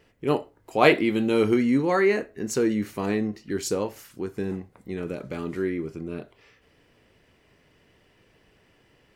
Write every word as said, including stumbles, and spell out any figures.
you don't quite even know who you are yet. And so you find yourself within, you know, that boundary, within that